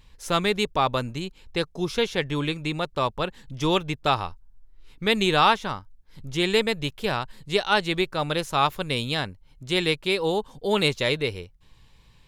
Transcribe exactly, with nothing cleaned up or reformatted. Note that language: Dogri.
समें दी पाबंदी ते कुशल शेड्यूलिंग दी म्हत्ता उप्पर जोर दित्ता हा। में निराश आं जेल्लै में दिक्खेआ जे अजें बी कमरे साफ नेईं हैन जेल्लै के ओह् होने चाहिदे हे।